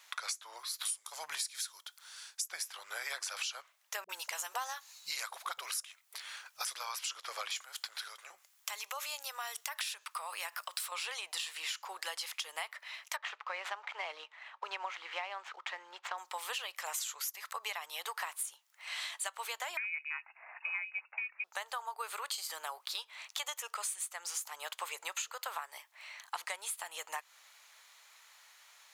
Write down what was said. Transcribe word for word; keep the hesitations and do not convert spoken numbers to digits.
podcastu Stosunkowo Bliski Wschód. Z tej strony, jak zawsze, Dominika Zembala i Jakub Katulski. A co dla Was przygotowaliśmy w tym tygodniu? Talibowie niemal tak szybko, jak otworzyli drzwi szkół dla dziewczynek, tak szybko je zamknęli, uniemożliwiając uczennicom powyżej klas szóstych pobieranie edukacji. Zapowiadają, będą mogły wrócić do nauki, kiedy tylko system zostanie odpowiednio przygotowany. Afganistan jednak